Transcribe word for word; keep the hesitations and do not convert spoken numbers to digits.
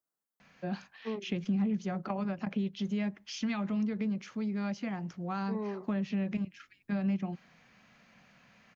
水平还是比较高的，它可以直接十秒钟就给你出一个渲染图啊，嗯、或者是给你出一个那种